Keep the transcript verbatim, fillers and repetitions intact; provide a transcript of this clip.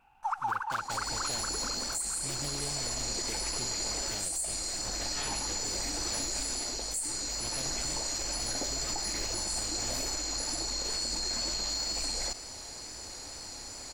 เดี๋ยวต่อไปเขาจะไม่ให้เรื่องนี้มันเกิดขึ้นต่อไปกับแล้วก็ที่มาที่แบบเกิดต่อไปได้